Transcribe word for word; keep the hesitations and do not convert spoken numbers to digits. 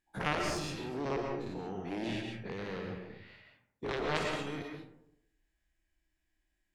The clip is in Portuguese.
Cachorro, bicho, é, eu gosto muito.